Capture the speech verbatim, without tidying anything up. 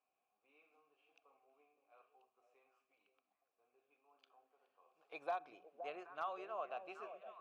waves on the ship are moving about the same speed, then there will be no encounter at all. Exactly. There is now, you know, that this is